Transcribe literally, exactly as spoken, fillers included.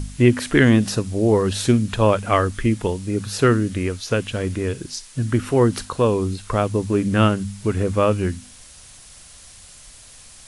The experience of war soon taught our people the absurdity of such ideas, and before its close probably none would have uttered